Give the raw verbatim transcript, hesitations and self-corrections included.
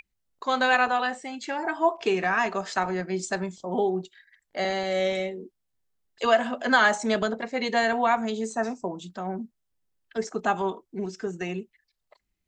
quando eu era adolescente, eu era roqueira. Ai, gostava de Avenged Sevenfold. É, Eu era. Não, assim, minha banda preferida era o Avenged Sevenfold. Então, eu escutava músicas dele.